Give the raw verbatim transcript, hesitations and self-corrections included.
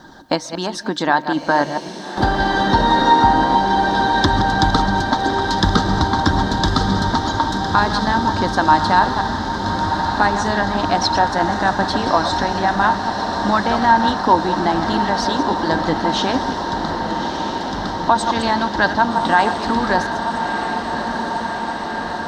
S B S Gujarati पर આજના મુખ્ય સમાચાર. ફાઇઝર અને એસ્ટ્રાઝેનેકા પછી ઓસ્ટ્રેલિયામાં મોડેનાની કોવિડ નાઇન્ટીન રસી ઉપલબ્ધ થશે. ઓસ્ટ્રેલિયાનું પ્રથમ ડ્રાઈવ થ્રુ રસ